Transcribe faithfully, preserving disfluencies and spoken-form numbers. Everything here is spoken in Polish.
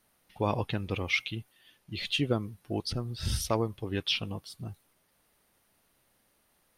szkła okien dorożki i chciwem płucem ssałem powietrze nocne.